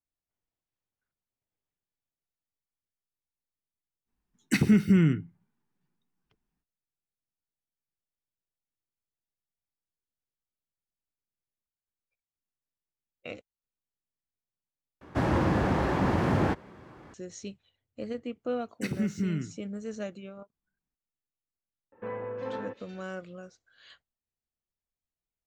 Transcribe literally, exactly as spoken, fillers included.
Eh, Entonces, sí, ese tipo de vacunas sí, sí es necesario retomarlas.